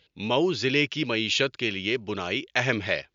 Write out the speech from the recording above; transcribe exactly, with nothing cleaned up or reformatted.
مئو ضلع کی معیشت کے لیے بُنائی اہم ہے۔